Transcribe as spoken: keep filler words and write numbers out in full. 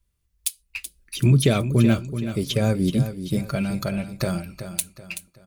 Kimu kyakuna ekyabiri kyenkanankana ttaano.